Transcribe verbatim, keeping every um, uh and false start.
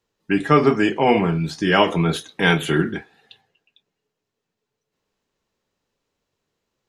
Because of the omens, the alchemist answered.